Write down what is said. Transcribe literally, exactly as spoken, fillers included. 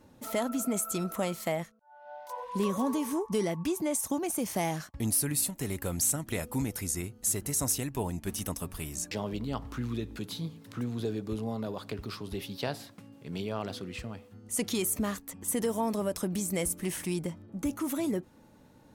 faire business team point f r. Les rendez-vous de la Business Room S F R. Une solution télécom simple et à coût maîtrisé, c'est essentiel pour une petite entreprise. J'ai envie de dire, plus vous êtes petit, plus vous avez besoin d'avoir quelque chose d'efficace, et meilleure la solution est. Ce qui est smart, c'est de rendre votre business plus fluide. Découvrez le